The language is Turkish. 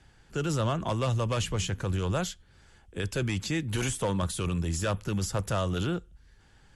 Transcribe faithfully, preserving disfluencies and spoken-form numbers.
zaman Allah'la baş başa kalıyorlar. E, tabii ki dürüst olmak zorundayız. Yaptığımız hataları